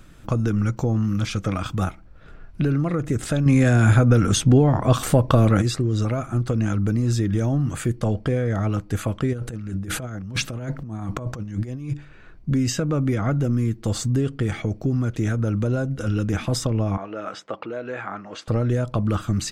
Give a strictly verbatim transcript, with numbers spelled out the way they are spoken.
أقدم لكم نشرة الأخبار. للمرة الثانية هذا الأسبوع أخفق رئيس الوزراء أنتوني ألبانيزي اليوم في التوقيع على اتفاقية للدفاع المشترك مع بابوا نيوغيني بسبب عدم تصديق حكومة هذا البلد الذي حصل على استقلاله عن أستراليا قبل خمسين